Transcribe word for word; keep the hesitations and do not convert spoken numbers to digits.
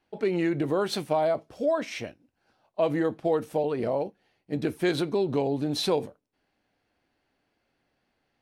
helping you diversify a portion of your portfolio into physical gold and silver.